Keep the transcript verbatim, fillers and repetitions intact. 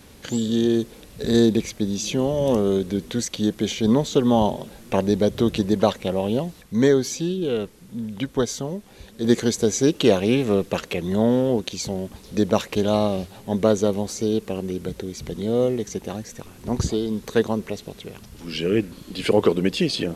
trier et l'expédition euh, de tout ce qui est pêché, non seulement par des bateaux qui débarquent à Lorient, mais aussi euh, du poisson et des crustacés qui arrivent par camion ou qui sont débarqués là en base avancée par des bateaux espagnols, et cetera, et cetera. Donc c'est une très grande place portuaire. Vous gérez différents corps de métier ici, hein.